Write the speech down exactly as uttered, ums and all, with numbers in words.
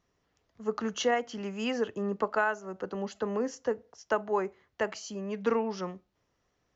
выключай телевизор и не показывай потому что мы с тобой такси не дружим